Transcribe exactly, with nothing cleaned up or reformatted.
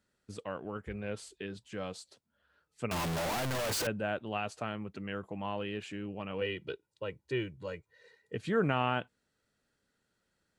artwork in this is just phenomenal. I know I said that the last time with the Miracle Molly issue one oh eight, but like, dude, like if you're not